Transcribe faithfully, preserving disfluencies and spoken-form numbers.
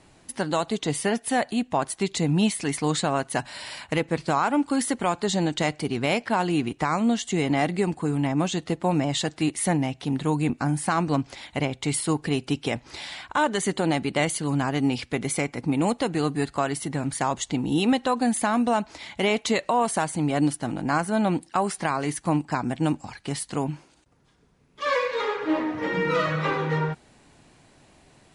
dotiče srca i podstiče misli slušalaca, repertoarom koji se proteže na četiri veka, ali i vitalnošću i energijom koju ne možete pomešati sa nekim drugim ansamblom, reči su kritike. A da se to ne bi desilo u narednih pedesetak minuta, bilo bi od koristi da vam saopštim i ime tog ansambla. Reč je o sasvim jednostavno nazvanom australijskom kamernom orkestru.